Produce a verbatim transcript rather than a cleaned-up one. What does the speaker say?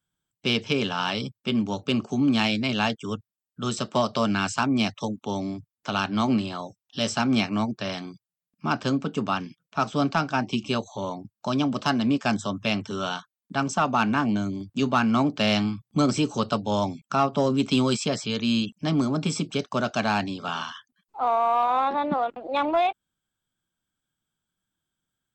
เปเพหลายเป็นบวกเป็นคุ้มใหญ่ในหลายจุดโดยเฉพาะตอนหน้าสามแยกธงปงตลาดน้องเหนียวและสามแยกน้องแตงมาถึงปัจจุบันภาคส่วนทางการที่เกี่ยวข้องก็ยังบ่ทันได้มีการซ่อมแปลงเทื่อดังชาวบ้านนางหนึ่งอยู่บ้านน้องแตงเมืองสีโคตะบองกล่าวต่อวิทยุเอเชียเสรีในมื้อวันที่สิบเจ็ดกรกฎาคมนี้ว่าอ๋อถนนยังไม่